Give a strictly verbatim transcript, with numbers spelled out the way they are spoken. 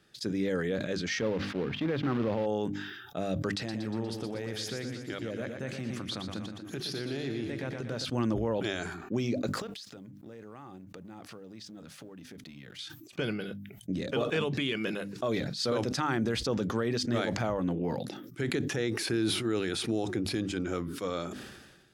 to the area as a show of force. You guys remember the whole uh, Britannia rules the waves thing? Yep. Yeah, that, that came from something. It's their Navy. They got the best one in the world. Yeah. We eclipsed them later on, but not for at least another forty, fifty years. It's been a minute. Yeah. It'll, well, it'll be a minute. Oh, yeah. So, so at the time, they're still the greatest naval right. power in the world. Pickett takes his really a small contingent of uh,